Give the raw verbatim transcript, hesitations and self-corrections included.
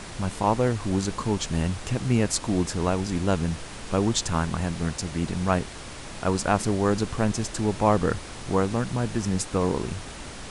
My father, who was a coachman, kept me at school till I was eleven, by which time I had learnt to read and write. I was afterwards apprenticed to a barber, where I learnt my business thoroughly.